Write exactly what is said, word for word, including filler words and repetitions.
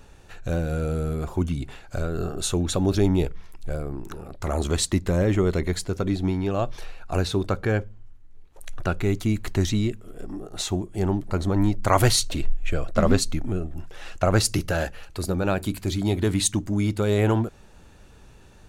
chodí. Jsou samozřejmě transvestité, že je, tak jak jste tady zmínila, ale jsou také také ti, kteří jsou jenom takzvaní travesti, že jo, travesti, mm-hmm. travestité, to znamená ti, kteří někde vystupují, to je jenom